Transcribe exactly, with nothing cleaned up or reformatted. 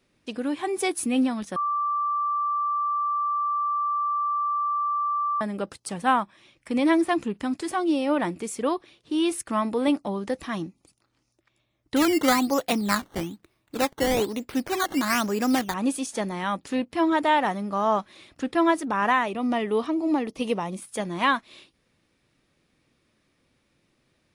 식으로 현재 진행형을 써 라는 거 붙여서 그는 항상 불평투성이에요 라는 뜻으로 He is grumbling all the time. Don't grumble at nothing. 이렇게 우리 불평하지 마 뭐 이런 말 많이 쓰시잖아요. 불평하다라는 거 불평하지 마라 이런 말로 한국말로 되게 많이 쓰잖아요.